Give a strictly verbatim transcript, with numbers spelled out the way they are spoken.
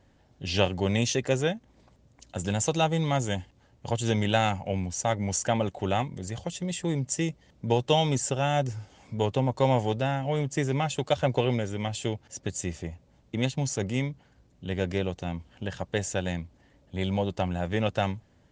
ז'רגוני שכזה, אז לנסות להבין מה זה. יכול להיות שזו מילה או מושג מוסכם על כולם, וזה יכול להיות שמישהו ימציא באותו משרד, באותו מקום עבודה, או ימציא איזה משהו, ככה הם קוראים לזה משהו ספציפי. אם יש מושגים, לגגל אותם, לחפש עליהם, ללמוד אותם, להבין אותם,